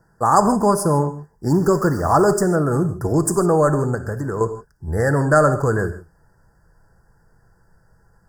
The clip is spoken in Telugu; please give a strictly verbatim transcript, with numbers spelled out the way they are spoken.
లాభం కోసం ఇంకొకరి ఆలోచనలను దోచుకున్నవాడు ఉన్న గదిలో నేను ఉండాలనుకోలేదు.